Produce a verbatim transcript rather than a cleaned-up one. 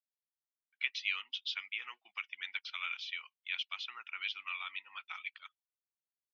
Aquests ions s'envien a un compartiment d'acceleració i es passen a través d'una làmina metàl·lica.